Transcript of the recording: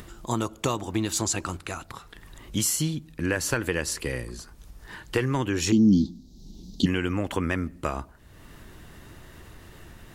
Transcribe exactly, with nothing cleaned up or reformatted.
En octobre mille neuf cent cinquante-quatre. Ici, la salle Velasquez. Tellement de génie qu'il ne le montre même pas.